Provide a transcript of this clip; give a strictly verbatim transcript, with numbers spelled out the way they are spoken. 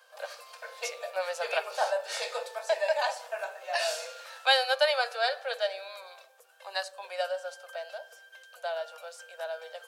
Perfecte. Només el tràfic. Jo havia portat la cots per si de cas, però no tenia res. Bueno, no tenim el Joel, però tenim unes convidades estupendes de la Joves i de la Vella.